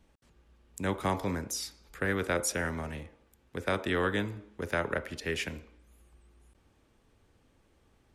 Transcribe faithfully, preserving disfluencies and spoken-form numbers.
No compliments. Pray without ceremony. Without the organ, without reputation.